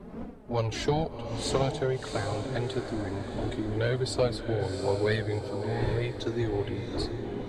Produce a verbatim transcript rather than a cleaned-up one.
One short, solitary clown entered the ring, honking an oversized horn while waving forlornly to the audience.